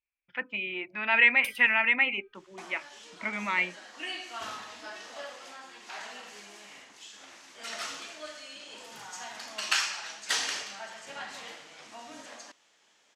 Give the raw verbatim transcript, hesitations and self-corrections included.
Infatti non avrei mai, cioè non avrei mai detto Puglia, proprio mai.